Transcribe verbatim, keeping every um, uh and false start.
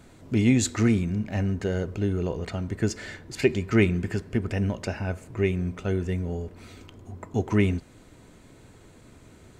We use green and uh, blue a lot of the time, because it's particularly green, because people tend not to have green clothing or, or, or green.